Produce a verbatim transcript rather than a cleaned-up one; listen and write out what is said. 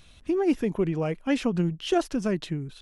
He may think what he like. I shall do just as I choose.